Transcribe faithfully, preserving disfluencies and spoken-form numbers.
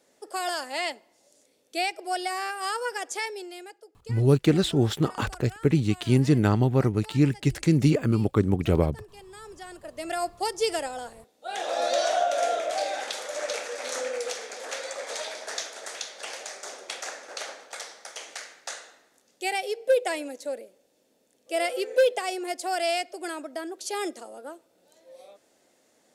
खड़ा है केक बोला आवागा छह महीने में तू मुवक्किलस ओस न अत कथ पे यकीन जे नामवर वकील कित कन दी अमे मुकदमुक जवाब के नाम जान कर दे मेरा वो फौजी घराड़ा है। केरा इब्बी टाइम है छोरे केरा इब्बी टाइम है छोरे तुगना बड़ा नुकसान ठावागा।